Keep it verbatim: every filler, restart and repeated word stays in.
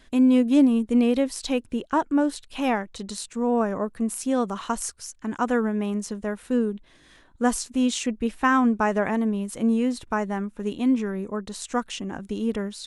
In New Guinea, the natives take the utmost care to destroy or conceal the husks and other remains of their food, lest these should be found by their enemies and used by them for the injury or destruction of the eaters.